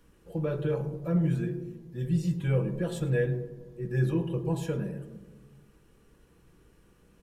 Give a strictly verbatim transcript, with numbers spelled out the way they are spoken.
probateur ou amusé des visiteurs, du personnel et des autres pensionnaires.